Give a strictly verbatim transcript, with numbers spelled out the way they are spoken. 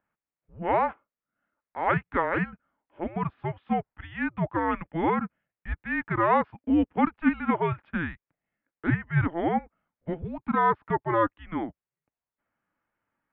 वाह, आइ काल्हि हमर सबसँ प्रिय दुकान पर एतेक रास ऑफर चलि रहल छै। एहि बेर हम बहुत रास कपड़ा किनब।